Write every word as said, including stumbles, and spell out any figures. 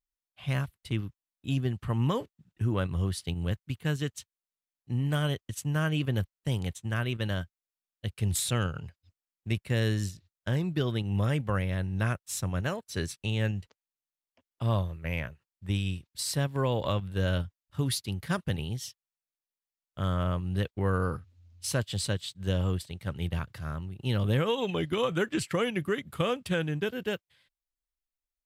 have to even promote who I'm hosting with because it's not it's not even a thing. It's not even a a concern because I'm building my brand, not someone else's. And oh man, the several of the hosting companies um, that were such and such, the hosting company dot com, you know, they're, oh my God, they're just trying to create content and da da da.